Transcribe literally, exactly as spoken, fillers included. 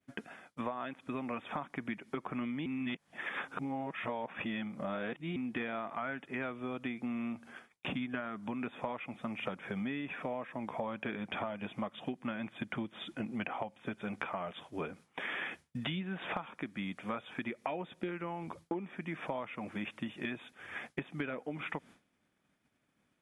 war insbesondere das Fachgebiet Ökonomie in der altehrwürdigen Kieler Bundesforschungsanstalt für Milchforschung, heute Teil des Max-Rubner-Instituts mit Hauptsitz in Karlsruhe. Dieses Fachgebiet, was für die Ausbildung und für die Forschung wichtig ist, ist mit der Umstrukturierung